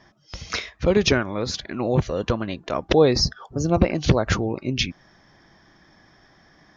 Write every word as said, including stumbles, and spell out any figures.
Photojournalist and author Dominique Darbois was another intellectual in G.